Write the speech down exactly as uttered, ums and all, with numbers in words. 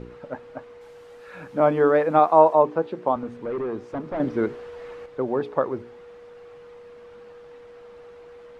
No, and you're right, and I'll I'll touch upon this later. Is sometimes the the worst part was